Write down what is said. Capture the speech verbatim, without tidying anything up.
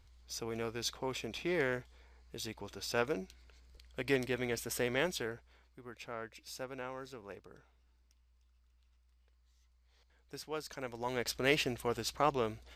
So we know this quotient here is equal to seven. Again, giving us the same answer, we were charged seven hours of labor. This was kind of a long explanation for this problem,